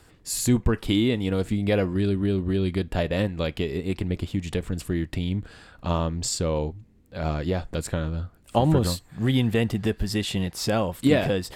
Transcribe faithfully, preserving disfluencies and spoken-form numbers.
super key. And, you know, if you can get a really, really, really good tight end, like it, it can make a huge difference for your team. Um, so, uh, yeah, that's kind of the... Almost reinvented the position itself. Yeah. Because